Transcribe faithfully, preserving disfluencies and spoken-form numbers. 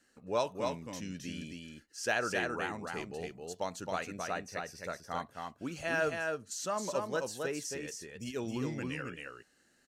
Welcome, Welcome to, to the Saturday, Saturday Roundtable, Round sponsored, sponsored by Inside Texas dot com. We have, we have some, some of, let's, of, let's face, face it, the Illuminary.